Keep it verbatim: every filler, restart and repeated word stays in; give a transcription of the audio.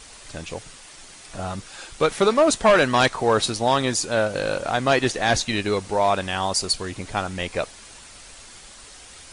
potential. Um, but for the most part in my course, as long as uh, I might just ask you to do a broad analysis where you can kind of make up